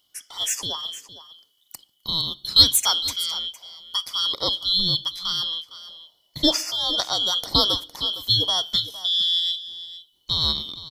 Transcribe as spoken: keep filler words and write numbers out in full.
post-war uh, constant battle of battle pushing the product to zero.